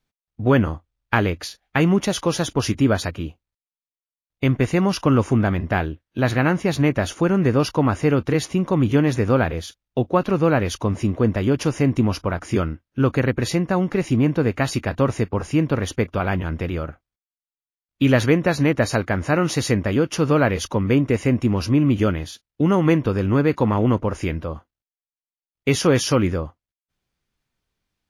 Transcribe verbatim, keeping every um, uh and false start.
Bueno, Alex, hay muchas cosas positivas aquí. Empecemos con lo fundamental, las ganancias netas fueron de dos coma cero treinta y cinco millones de dólares, o cuatro dólares con cincuenta y ocho céntimos por acción, lo que representa un crecimiento de casi catorce por ciento respecto al año anterior. Y las ventas netas alcanzaron sesenta y ocho dólares con veinte céntimos mil millones, un aumento del nueve coma uno por ciento. Eso es sólido.